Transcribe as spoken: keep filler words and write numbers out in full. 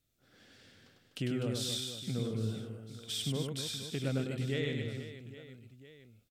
givet os noget smukt, et eller andet ideal,